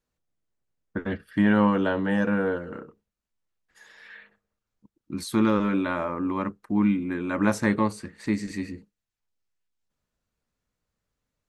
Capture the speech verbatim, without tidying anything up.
Prefiero lamer el suelo del lugar pool, de la plaza de Conce. Sí, sí, sí, sí.